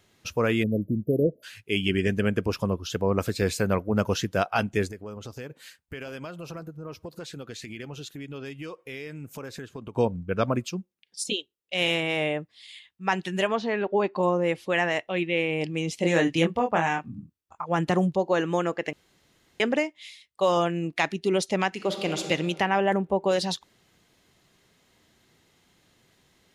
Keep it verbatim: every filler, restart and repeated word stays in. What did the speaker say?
por ahí en el tintero, eh, y evidentemente pues cuando sepamos la fecha de estreno alguna cosita antes de que podamos hacer, pero además no solamente tendremos podcasts, sino que seguiremos escribiendo de ello en fuera de series punto com, ¿verdad, Marichu? Sí, eh, mantendremos el hueco de fuera de hoy del Ministerio del Tiempo para aguantar un poco el mono que tengamos en diciembre, con capítulos temáticos que nos permitan hablar un poco de esas cosas